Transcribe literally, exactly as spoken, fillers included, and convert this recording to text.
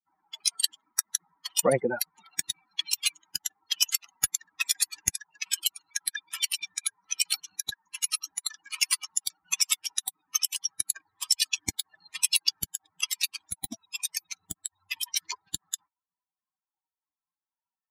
Crank it up.